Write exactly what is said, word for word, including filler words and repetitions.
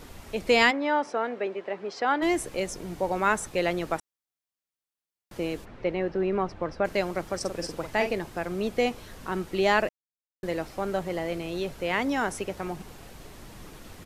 Este año son veintitrés millones, es un poco más que el año pasado. Tuvimos, por suerte, un refuerzo presupuestal que nos permite ampliar de los fondos de la D N I este año, así que estamos